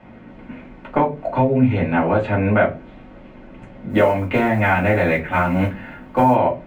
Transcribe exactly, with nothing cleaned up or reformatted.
ก็เขาคงเห็นนะว่าฉันแบบยอมแก้งานได้หลายๆครั้งก็